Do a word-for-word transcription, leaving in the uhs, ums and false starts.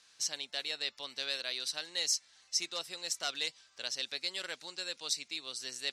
sanitaria de Pontevedra y Osalnés, situación estable tras el pequeño repunte de positivos desde